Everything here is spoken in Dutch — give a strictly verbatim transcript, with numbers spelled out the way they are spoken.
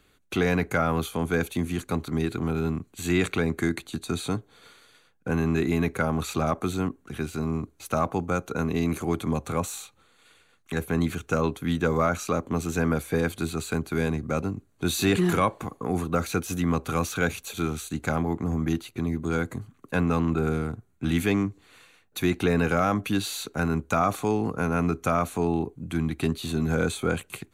kleine kamers van vijftien vierkante meter met een zeer klein keukentje tussen. En in de ene kamer slapen ze. Er is een stapelbed en één grote matras. Hij heeft mij niet verteld wie dat waar slaapt, maar ze zijn met vijf, dus dat zijn te weinig bedden. Dus zeer ja. krap. Overdag zetten ze die matras recht, zodat ze die kamer ook nog een beetje kunnen gebruiken. En dan de living. Twee kleine raampjes en een tafel. En aan de tafel doen de kindjes hun huiswerk.